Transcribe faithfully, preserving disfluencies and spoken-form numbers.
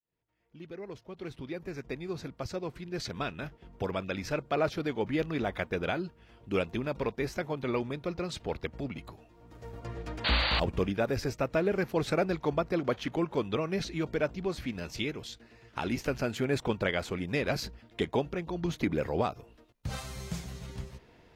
liberó a los cuatro estudiantes detenidos el pasado fin de semana por vandalizar Palacio de Gobierno y la Catedral durante una protesta contra el aumento al transporte público. Autoridades estatales reforzarán el combate al huachicol con drones y operativos financieros. Alistan sanciones contra gasolineras que compren combustible robado.